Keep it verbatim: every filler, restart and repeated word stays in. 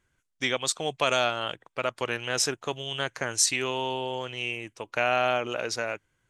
digamos como para, para ponerme a hacer como una canción y tocarla, o sea,